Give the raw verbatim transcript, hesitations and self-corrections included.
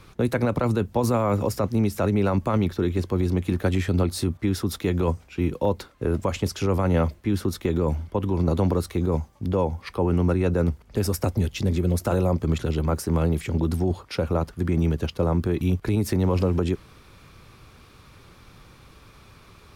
No i tak naprawdę poza ostatnimi starymi lampami, których jest powiedzmy kilkadziesiąt ulicy Piłsudskiego, czyli od właśnie skrzyżowania Piłsudskiego, Podgórna, Dąbrowskiego do szkoły numer jeden. To jest ostatni odcinek, gdzie będą stare lampy. Myślę, że maksymalnie w ciągu dwóch, trzech lat wymienimy też te lampy i Krynicy nie można już będzie